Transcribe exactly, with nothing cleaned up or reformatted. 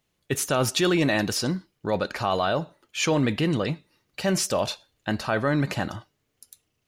It stars Gillian Anderson, Robert Carlyle, Sean McGinley, Ken Stott, and Tyrone McKenna.